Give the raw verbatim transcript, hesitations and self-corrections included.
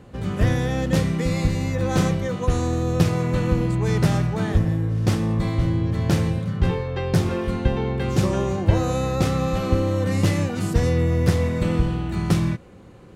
And it be like it was way back when. So what do you say?